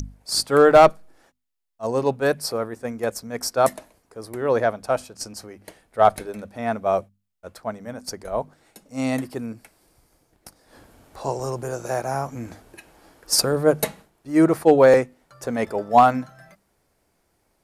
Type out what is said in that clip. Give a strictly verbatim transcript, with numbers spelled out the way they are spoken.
stir it up a little bit so everything gets mixed up, because we really haven't touched it since we dropped it in the pan about uh, twenty minutes ago. And you can pull a little bit of that out and serve it. Beautiful way to make a one